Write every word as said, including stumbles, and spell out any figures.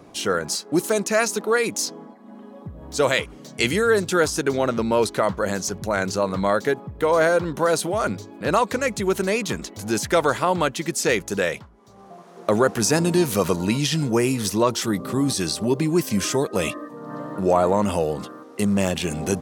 insurance with fantastic rates. So hey, if you're interested in one of the most comprehensive plans on the market, go ahead and press one, and I'll connect you with an agent to discover how much you could save today. A representative of Elysian Waves Luxury Cruises will be with you shortly. While on hold, imagine the